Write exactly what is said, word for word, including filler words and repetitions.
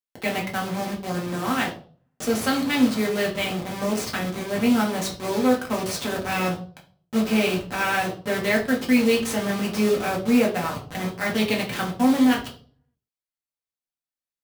going to come home or not. So sometimes you're living, and most times you're living on this roller coaster of, okay, uh, they're there for three weeks and then we do a re-eval. And are they going to come home in that